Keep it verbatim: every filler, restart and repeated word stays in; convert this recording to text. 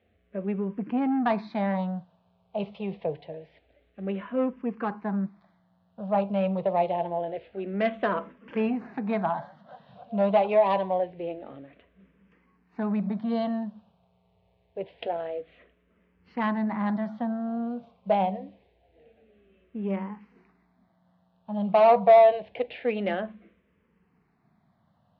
But we will begin by sharing a few photos. And we hope we've got them the right name with the right animal. And if we mess up, please forgive us. Know that your animal is being honored. So we begin with slides. Shannon Anderson's Ben. Yes. And then Barb Burns' Katrina.